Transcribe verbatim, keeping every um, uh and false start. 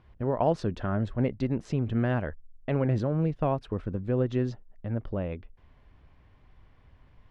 There were also times when it didn't seem to matter, and when his only thoughts were for the villages and the plague.